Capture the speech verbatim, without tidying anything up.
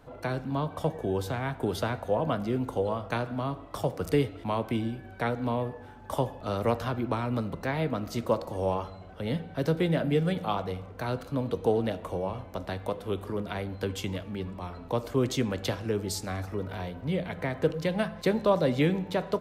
កើតមកខុសគ្រួសារគ្រួសារក្របានយើងក្រកើតមកខុសប្រទេសមកពីកើតមកខុសរដ្ឋាភិបាលមិនប្រកែបានជាគាត់ក្រឃើញទេហើយទៅពេលអ្នកមានវិញអត់ទេកើតក្នុងតកូលអ្នកក្រប៉ុន្តែគាត់ធ្វើខ្លួនឯងទៅជាអ្នកមានបានគាត់ធ្វើជាម្ចាស់លើវាសនាខ្លួនឯងនេះអាការគិតអញ្ចឹងណាអញ្ចឹងតោះតែយើងចាត់ទុក